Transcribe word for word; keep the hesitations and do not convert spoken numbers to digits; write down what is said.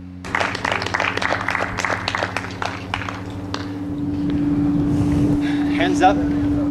Hands up.